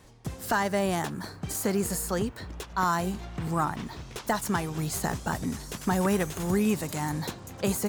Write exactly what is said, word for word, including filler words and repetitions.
five a m City's asleep. I run. That's my reset button. My way to breathe again. ASICS